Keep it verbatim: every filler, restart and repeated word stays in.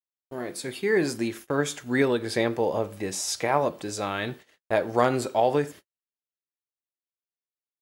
Alright, so here is the first real example of this scallop design that runs all the